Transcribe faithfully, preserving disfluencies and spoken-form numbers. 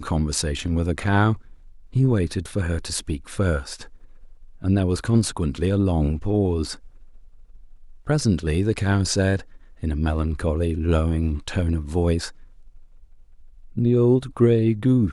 conversation with a cow, he waited for her to speak first, and there was consequently a long pause. Presently the cow said, in a melancholy, lowing tone of voice, "The old grey goose